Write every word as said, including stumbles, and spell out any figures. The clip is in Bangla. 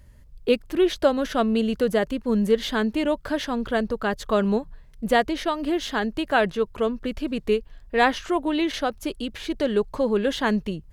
একত্রিশতম সম্মিলিত জাতিপুঞ্জের শান্তিরক্ষা সংক্রান্ত কাজকর্ম, জাতিসংঘের শান্তি কার্যক্রম পৃথিবীতে রাষ্ট্রগুলির সবচেয়ে ঈপ্সিত লক্ষ্য হল শান্তি।